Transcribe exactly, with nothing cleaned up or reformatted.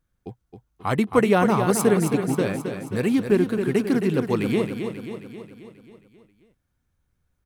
அடிப்படையான அவசர நிதி கூட நிறைய பேருக்கு கிடைக்கிறது இல்ல போலயே.